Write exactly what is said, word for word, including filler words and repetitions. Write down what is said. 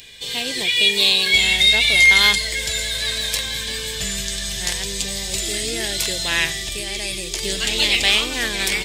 Thấy một cây nhang rất là to. À, anh ở dưới chùa Bà, chứ ở đây thì chưa thấy ai bán